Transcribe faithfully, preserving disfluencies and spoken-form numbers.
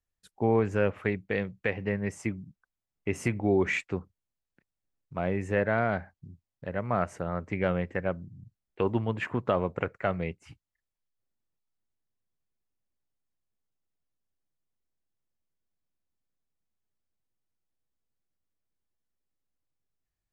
coisa foi pe- perdendo esse, esse gosto. Mas era, era massa. Antigamente era todo mundo escutava praticamente.